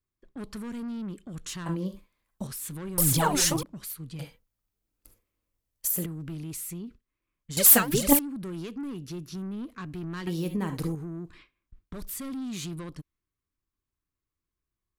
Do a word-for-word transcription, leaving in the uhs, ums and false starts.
otvorenými očami o svojom ďalšom osude. Sľúbili si, že sa vydajú do jednej dediny, aby mali jedna druhú po celý život.